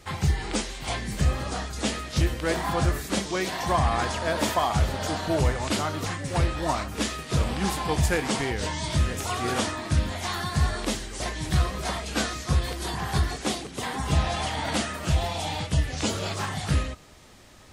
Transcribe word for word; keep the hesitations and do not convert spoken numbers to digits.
Get ready for the freeway drive at five with your boy on ninety-two point one, the musical teddy bear. Let's get up.